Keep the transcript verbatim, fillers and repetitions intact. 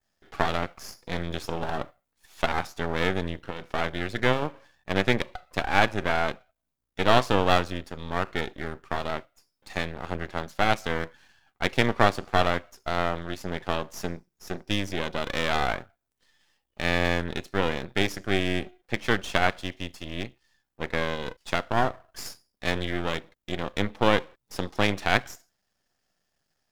products in just a lot faster way than you could five years ago. And I think to add to that, it also allows you to market your product ten, one hundred times faster. I came across a product um, recently called Synthesia dot A I, and it's brilliant. Basically, picture ChatGPT like a chat box, and you like, you know, input some plain text,